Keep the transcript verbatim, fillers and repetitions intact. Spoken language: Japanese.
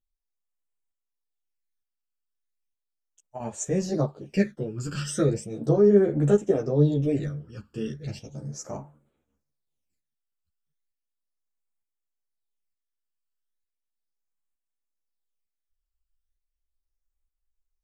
あ、政治学、結構難しそうですね。どういう、具体的にはどういう分野をやっていらっしゃったんですか？